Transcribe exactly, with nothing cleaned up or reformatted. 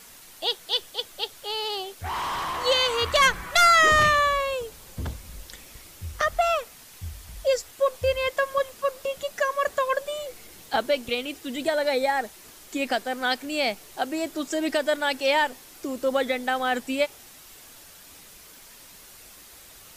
ये है क्या? नहीं! अबे इस पुट्टी ने तो मुझ पुट्टी की कमर तोड़ दी। अबे ग्रैनी तुझे क्या लगा यार कि ये खतरनाक नहीं है? अबे ये तुझसे भी खतरनाक है यार, तू तो बस डंडा मारती है।